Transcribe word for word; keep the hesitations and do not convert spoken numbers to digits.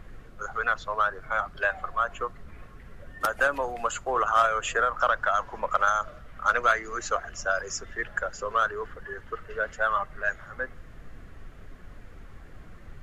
madaxweynaha Soomaaliya Maxamed Cabdullaahi Farmaajo maadaama uu mashquul ahaa shirar qaranka aan ku maqnaa anigu ayuu soo xilsaaray safiirka Soomaaliya u fadhiyo Turkiga Jaamac Abdullaahi Maxamed